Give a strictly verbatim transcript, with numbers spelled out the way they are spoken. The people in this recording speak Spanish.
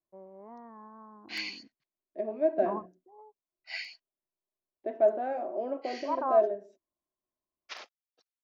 Es un metal. No. Te faltan unos cuantos metales.